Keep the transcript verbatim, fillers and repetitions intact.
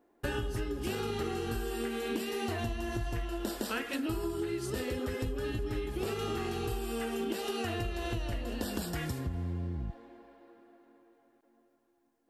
I can only stay living with me for, yeah.